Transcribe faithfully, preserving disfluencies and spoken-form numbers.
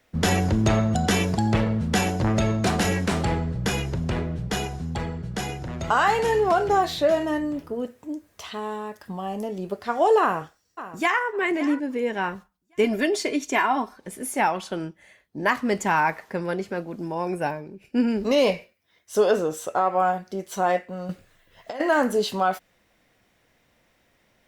Einen wunderschönen guten Tag, meine liebe Carola. Ja, meine liebe Vera, den wünsche ich dir auch. Es ist ja auch schon Nachmittag, können wir nicht mal guten Morgen sagen. Nee, so ist es, aber die Zeiten ändern sich mal.